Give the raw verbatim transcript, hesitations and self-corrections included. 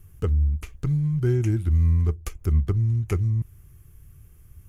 Bum, bum, bum, bum, bum, bum, bum.